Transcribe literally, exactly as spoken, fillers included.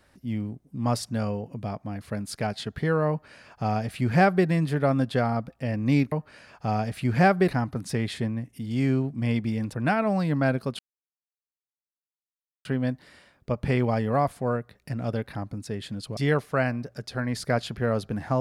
You must know about my friend Scott Shapiro. Uh, if you have been injured on the job and need, uh, if you have been compensation, you may be in for not only your medical treatment, but pay while you're off work and other compensation as well. Dear friend, attorney Scott Shapiro has been helping